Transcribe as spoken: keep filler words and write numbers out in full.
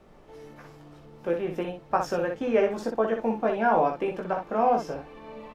Então ele vem passando aqui e aí você pode acompanhar, ó, dentro da prosa,